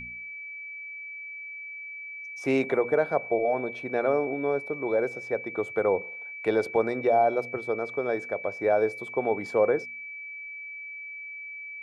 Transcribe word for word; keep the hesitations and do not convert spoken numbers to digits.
Sí, creo que era Japón o China, era uno de estos lugares asiáticos, pero que les ponen ya a las personas con la discapacidad estos como visores.